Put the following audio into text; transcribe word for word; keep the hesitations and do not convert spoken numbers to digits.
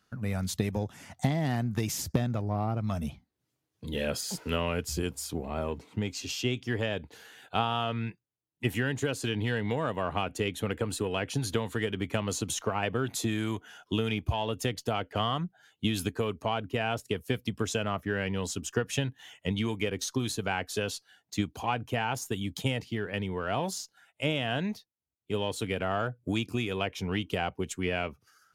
unstable, and they spend a lot of money. Yes. No, it's it's wild. It makes you shake your head. Um, if you're interested in hearing more of our hot takes when it comes to elections, don't forget to become a subscriber to looney politics dot com. Use the code podcast, get fifty percent off your annual subscription, and you will get exclusive access to podcasts that you can't hear anywhere else. And you'll also get our weekly election recap, which we have